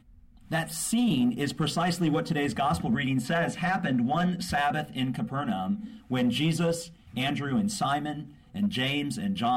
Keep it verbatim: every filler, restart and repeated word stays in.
That scene is precisely what today's gospel reading says happened one Sabbath in Capernaum when Jesus, Andrew, and Simon, and James, and John,